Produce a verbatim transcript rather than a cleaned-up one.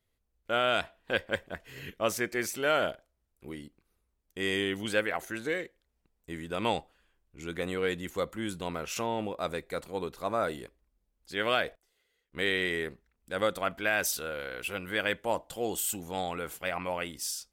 Ah, ah c'était cela. Oui. Et vous avez refusé? Évidemment. Je gagnerai dix fois plus dans ma chambre avec quatre heures de travail. C'est vrai. Mais, à votre place, euh, je ne verrai pas trop souvent le frère Maurice.